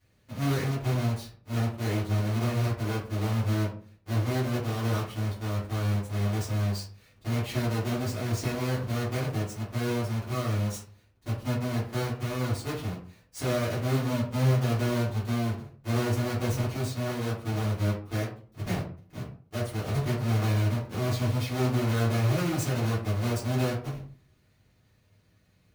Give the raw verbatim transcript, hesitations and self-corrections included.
If you implement Mentor Agent, you don't have to work for one group. You're here to look at other options for our clients and our listeners to make sure that they just understand their, their benefits, the pros and cons to keeping your current plan or switching. So I believe we do have the ability to do what is in our best interest and work for one group, correct? Okay. That's what that's good to know that. Unless you should really be aware of that. How do you decide to work with? Let's do that.